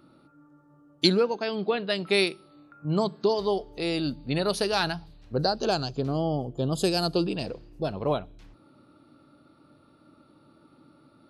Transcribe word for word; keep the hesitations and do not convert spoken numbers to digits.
Y luego caigo en cuenta en que no todo el dinero se gana, ¿verdad, Telana? Que no, que no se gana todo el dinero. Bueno, pero bueno.